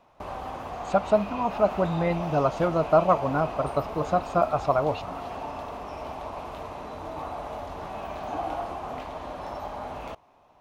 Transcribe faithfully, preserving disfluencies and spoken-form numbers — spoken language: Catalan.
S'absentava freqüentment de la seu de Tarragona per desplaçar-se a Saragossa.